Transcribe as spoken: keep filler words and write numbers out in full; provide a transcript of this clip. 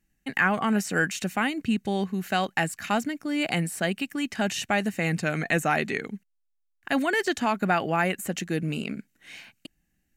out on a search to find people who felt as cosmically and psychically touched by the Phantom as I do. I wanted to talk about why it's such a good meme.